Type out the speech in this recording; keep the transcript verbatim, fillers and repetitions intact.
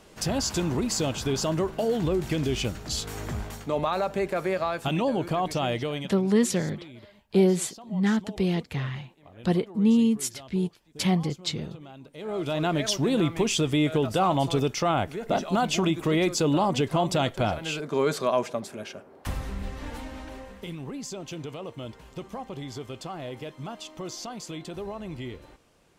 Test and research this under all load conditions. A normal car tire going at the lizard is not the bad guy, but it needs to be tended to. And aerodynamics really push the vehicle down onto the track. That naturally creates a larger contact patch. In research and development, the properties of the tire get matched precisely to the running gear.